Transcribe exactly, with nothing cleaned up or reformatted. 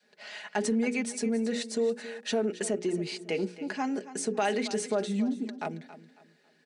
Also mir geht es zumindest so, schon seitdem ich denken kann, sobald ich das Wort Jugendamt